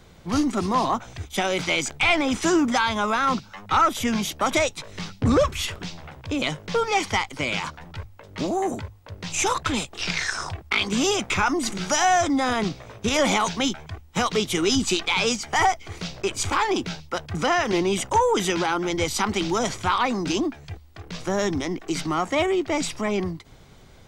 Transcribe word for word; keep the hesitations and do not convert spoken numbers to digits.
Room for more, so if there's any food lying around, I'll soon spot it. Oops! Here, who left that there? Ooh, chocolate. And here comes Vernon. He'll help me. Help me to eat it, that is. It's funny, but Vernon is always around when there's something worth finding. Vernon is my very best friend.